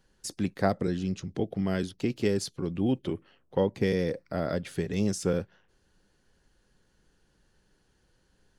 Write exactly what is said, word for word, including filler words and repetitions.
explicar para a gente um pouco mais o que que é esse produto, qual que é a, a diferença?